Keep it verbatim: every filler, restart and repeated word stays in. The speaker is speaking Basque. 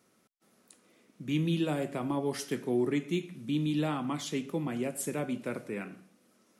Bi mila eta hamabosteko urritik bi mila hamaseiko maiatzera bitartean.